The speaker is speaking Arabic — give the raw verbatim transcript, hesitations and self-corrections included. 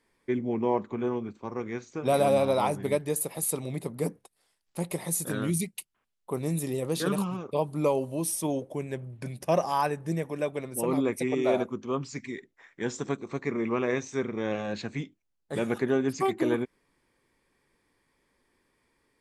فيلم ونقعد كلنا ونتفرج يا اسطى، لا يا لا لا لا لا، نهار عايز ابيض. بجد يس الحصه المميته بجد. فاكر حصه آه. الميوزك؟ كنا ننزل يا باشا يا ناخد نهار. الطبلة وبص، وكنا بنطرقع على الدنيا كلها، وكنا بنسمع بقول لك المدرسة ايه، انا كلها. كنت بمسك يا اسطى، فاكر فاكر الولا ياسر آه، شفيق، لما كان يقعد يمسك فاكر. الكلارين